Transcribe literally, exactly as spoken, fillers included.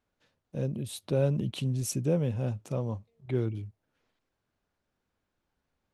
En üstten ikincisi de mi? Heh, tamam. Gördüm.